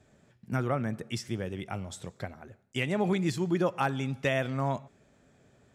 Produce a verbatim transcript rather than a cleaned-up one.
Naturalmente iscrivetevi al nostro canale. E andiamo quindi subito all'interno